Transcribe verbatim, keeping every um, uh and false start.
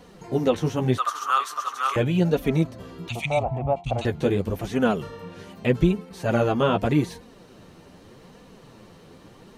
un dels seus somnis que havien definit la seva trajectòria professional. Epi serà demà a París.